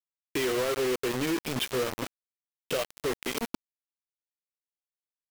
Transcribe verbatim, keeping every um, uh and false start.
The arrival of a new interim dot protein